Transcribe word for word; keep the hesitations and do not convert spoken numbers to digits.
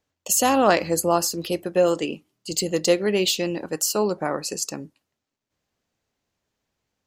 The satellite has lost some capability due to the degradation of its solar power system.